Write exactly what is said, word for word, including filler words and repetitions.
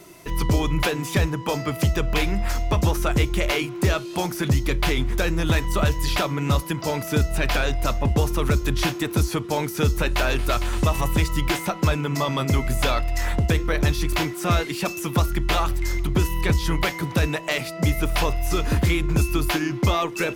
Zu Boden, wenn ich eine Bombe wiederbring. Barbossa aka der Bronzeliga King. Deine Lines so alt, sie stammen aus dem Bronze-Zeitalter. Barbossa rappt den Shit, jetzt ist für Bronze-Zeitalter. War was Richtiges, hat meine Mama nur gesagt. Back bei Einstiegspunktzahl, ich hab sowas gebracht. Du bist ganz schön weg und deine echt miese Fotze. Reden ist nur Silber, Rap